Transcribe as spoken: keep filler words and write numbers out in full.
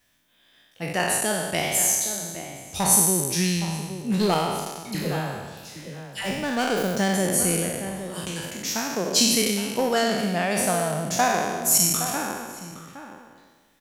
Like that's the best possible dream love you could have. I think my mother sometimes I'd say like, oh, I'd love to travel. She'd say to me, oh well, if you marry someone who travels, you can travel.